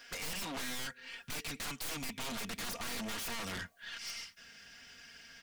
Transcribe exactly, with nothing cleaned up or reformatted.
anywhere they can come to me boldly because I am their Father.